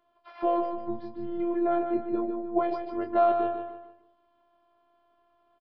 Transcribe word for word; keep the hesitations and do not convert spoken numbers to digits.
False United the West regarded.